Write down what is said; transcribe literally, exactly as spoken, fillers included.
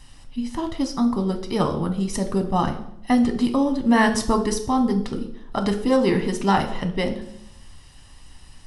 He thought his uncle looked ill when he said goodbye, and the old man spoke despondently of the failure his life had been.